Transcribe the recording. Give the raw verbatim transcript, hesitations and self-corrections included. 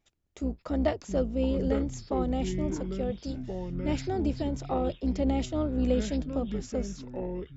to conduct surveillance for national security, national defense, or international relations purposes.